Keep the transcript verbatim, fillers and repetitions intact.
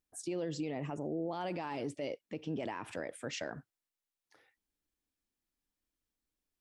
Steelers unit has a lot of guys that that can get after it for sure.